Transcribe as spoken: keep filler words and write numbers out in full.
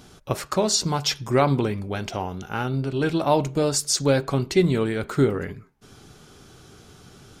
Of course much grumbling went on, and little outbursts were continually occurring.